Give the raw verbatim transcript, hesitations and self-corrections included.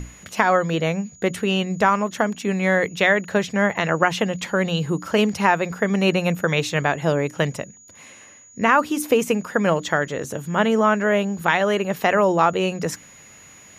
tower meeting between Donald Trump Junior, Jared Kushner, and a Russian attorney who claimed to have incriminating information about Hillary Clinton. Now he's facing criminal charges of money laundering, violating a federal lobbying disclosure.